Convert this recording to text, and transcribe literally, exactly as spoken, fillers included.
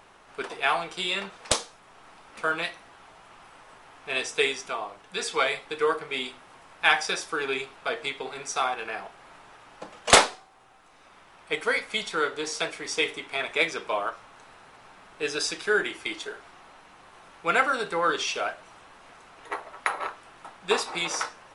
Put the Allen key in, turn it, and it stays dogged. This way, the door can be accessed freely by people inside and out. A great feature of this Sentry Safety Panic Exit Bar is a security feature. Whenever the door is shut, this piece